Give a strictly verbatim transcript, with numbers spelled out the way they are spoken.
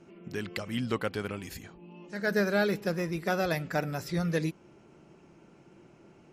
del Cabildo Catedralicio. Esta catedral está dedicada a la Encarnación del